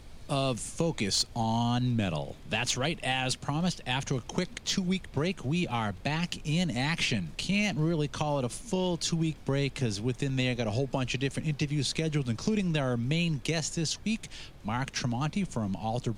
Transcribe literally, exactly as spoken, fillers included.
of Focus on Metal. That's right, as promised, after a quick two-week break, we are back in action. Can't really call it a full two-week break because within there, got a whole bunch of different interviews scheduled, including our main guest this week, Mark Tremonti from Alter